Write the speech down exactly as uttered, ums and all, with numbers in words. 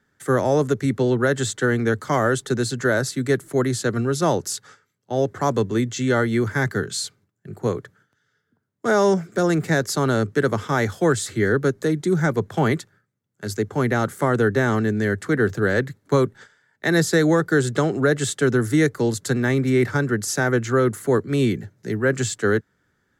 For all of the people registering their cars to this address, you get forty-seven results, all probably G R U hackers." End quote. Well, Bellingcat's on a bit of a high horse here, but they do have a point. As they point out farther down in their Twitter thread, quote, "N S A workers don't register their vehicles to ninety-eight hundred Savage Road, Fort Meade. They register it